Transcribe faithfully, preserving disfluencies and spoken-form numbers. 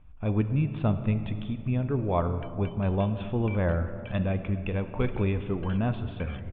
I would need something to keep me underwater with my lungs full of air, and I could get out quickly if it were necessary.